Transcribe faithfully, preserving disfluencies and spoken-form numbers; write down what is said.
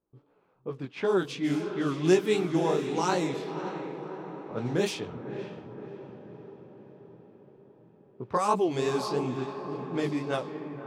of the church, you, you're living your life on mission. The problem is, and maybe not